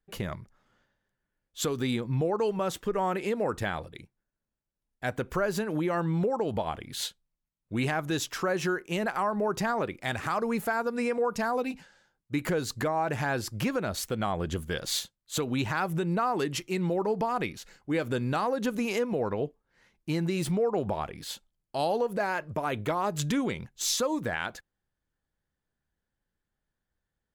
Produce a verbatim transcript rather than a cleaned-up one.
him. So the mortal must put on immortality. At the present, we are mortal bodies. We have this treasure in our mortality. And how do we fathom the immortality? Because God has given us the knowledge of this. So we have the knowledge in mortal bodies. We have the knowledge of the immortal in these mortal bodies. All of that by God's doing, so that